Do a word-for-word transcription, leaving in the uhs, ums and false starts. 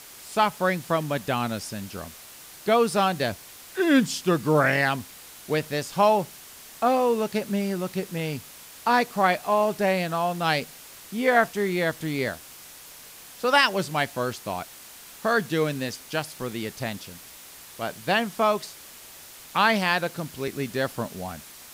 suffering from Madonna syndrome, goes on to Instagram with this whole, oh, look at me, look at me. I cry all day and all night, year after year after year. So that was my first thought, her doing this just for the attention. But then, folks, I had a completely different one.